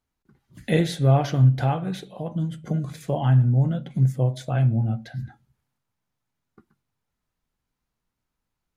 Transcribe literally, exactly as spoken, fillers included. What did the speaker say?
Es war schon Tagesordnungspunkt vor einem Monat und vor zwei Monaten.